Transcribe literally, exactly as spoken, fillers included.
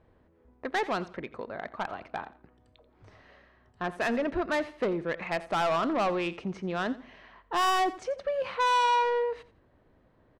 The red one's pretty cool though, I quite like that. Uh, so I'm going to put my favourite hairstyle on while we continue on. Uh, did we have...